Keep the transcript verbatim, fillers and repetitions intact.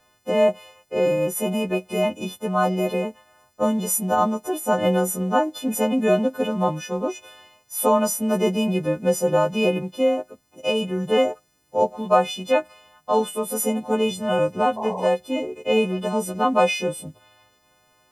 ve e, seni bekleyen ihtimalleri öncesinde anlatırsan en azından kimsenin gönlü kırılmamış olur. Sonrasında dediğin gibi mesela diyelim ki Eylül'de okul başlayacak. Ağustos'ta seni kolejden aradılar. Dediler ki Eylül'de hazırlan, başlıyorsun.